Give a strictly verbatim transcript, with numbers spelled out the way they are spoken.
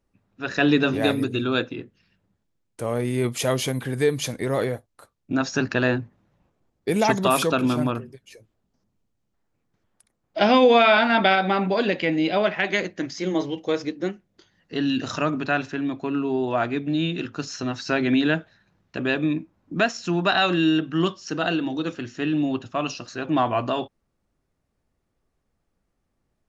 فخلي ده في جنب يعني دلوقتي يعني. طيب شاوشانك ريديمشن ايه رأيك؟ نفس الكلام. ايه اللي عجبك شفته في اكتر من شاوشانك مره. ريديمشن؟ هو انا ب- ما بقول لك يعني، اول حاجه التمثيل مظبوط كويس جدا. الاخراج بتاع الفيلم كله عاجبني، القصه نفسها جميله. تمام. بس وبقى البلوتس بقى اللي موجوده في الفيلم وتفاعل الشخصيات مع بعضها